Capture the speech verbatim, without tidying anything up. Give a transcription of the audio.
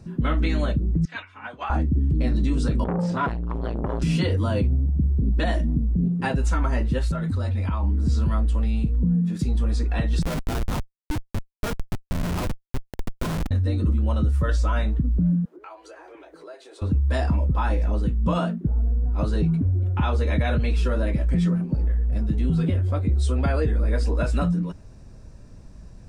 I remember being like, it's kind of high, why? And the dude was like, oh, it's not. I'm like, oh shit, like, bet. At the time, I had just started collecting albums. This is around twenty fifteen, twenty sixteen. I had just started. I think it'll be one of the first signed albums I have in my collection. So I was like, bet, I'm gonna buy it. I was like, but, I was like, I was like, I gotta make sure that I get a picture of him later. And the dude was like, yeah, fuck it, swing by later. Like, that's, that's nothing. Like,